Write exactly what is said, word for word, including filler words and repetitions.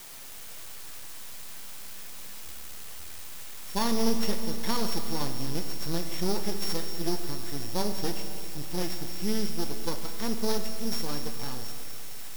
Finally, check the power supply unit to make sure it's set for your country's voltage and place the fuse with the proper amperage inside the power.